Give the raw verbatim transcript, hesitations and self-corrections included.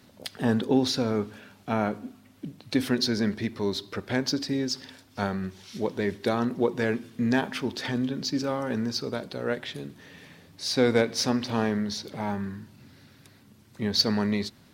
and also uh, differences in people's propensities, um, what they've done, what their natural tendencies are in this or that direction, so that sometimes um, you know someone needs